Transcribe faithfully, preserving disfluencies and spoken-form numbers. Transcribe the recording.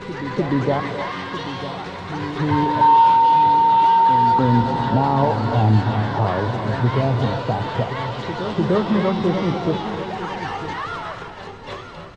to be that and now and how the gas is backed up. So those negotiations just